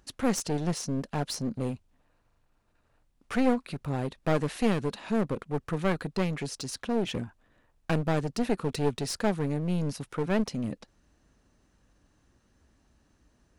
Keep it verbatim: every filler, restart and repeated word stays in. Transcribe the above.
as Presty listened absently. Preoccupied by the fear that Herbert would provoke a dangerous disclosure, and by the difficulty of discovering a means of preventing it,